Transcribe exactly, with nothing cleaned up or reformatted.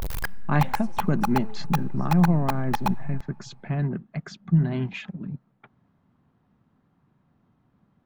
I have to admit that my horizons have expanded exponentially.